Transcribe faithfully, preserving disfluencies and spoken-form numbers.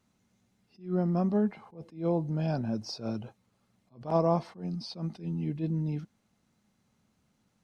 He remembered what the old man had said about offering something you didn't even